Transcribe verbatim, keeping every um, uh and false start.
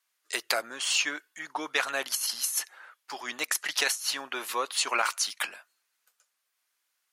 est à Monsieur Ugo Bernalicis pour une explication de vote sur l'article.